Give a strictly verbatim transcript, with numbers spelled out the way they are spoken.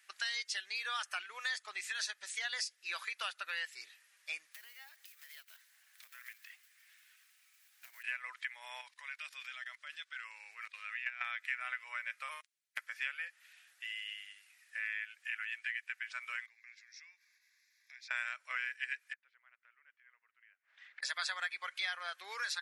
Voltage, El Niro, hasta el lunes, condiciones especiales y ojito a esto que voy a decir. Entrega inmediata. Totalmente. Estamos ya en los últimos coletazos de la campaña, pero bueno, todavía queda algo en estos especiales y el, el oyente que esté pensando en comprarse un sub, esa, esta semana hasta el lunes tiene la oportunidad. Que se pase por aquí por Kia Rueda Tour, esa